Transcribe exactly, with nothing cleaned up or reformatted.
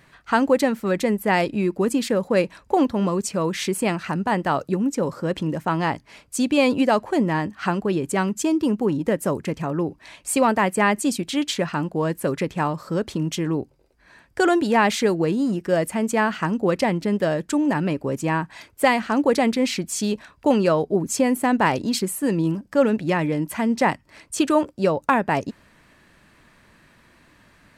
韩国政府正在与国际社会共同谋求实现韩半岛永久和平的方案，即便遇到困难，韩国也将坚定不移地走这条路。希望大家继续支持韩国走这条和平之路。哥伦比亚是唯一一个参加韩国战争的中南美国家，在韩国战争时期，共有五千三百一十四名哥伦比亚人参战，其中有二百